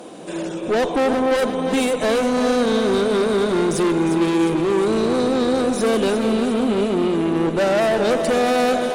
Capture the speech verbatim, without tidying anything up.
وقل رب أنزلني منزلا مباركا